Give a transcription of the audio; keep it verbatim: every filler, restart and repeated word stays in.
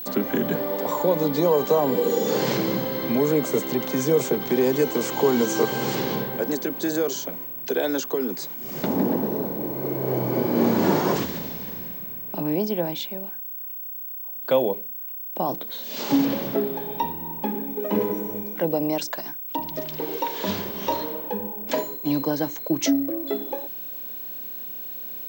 Ступили. По ходу дела там мужик со стриптизершей, переодетый в школьницу. Это не стриптизерша, это реально школьница. А вы видели вообще его? Кого? Палтус. Рыба мерзкая. У нее глаза в кучу.